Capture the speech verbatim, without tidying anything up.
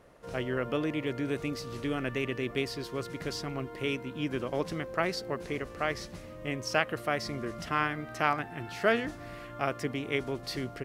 Uh, your ability to do the things that you do on a day-to-day basis was because someone paid the, either the ultimate price or paid a price in sacrificing their time, talent, and treasure uh, to be able to